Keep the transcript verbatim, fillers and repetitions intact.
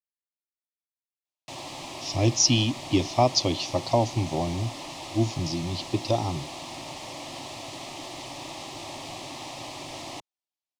Falls Sie Ihr Fahrzeug verkaufen wollen, rufen Sie mich bitte an.